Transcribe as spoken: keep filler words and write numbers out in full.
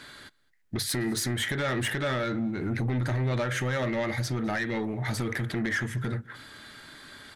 بس بس مش كده مش كده الهجوم بتاعهم بيبقى ضعيف شويه، ولا هو على حسب اللعيبه وحسب الكابتن بيشوفه كده؟